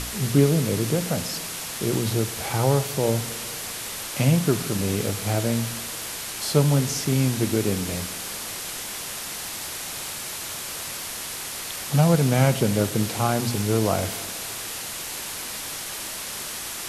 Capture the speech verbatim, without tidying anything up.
really made a difference. It was a powerful anchor for me of having someone seeing the good in me. And I would imagine there have been times in your life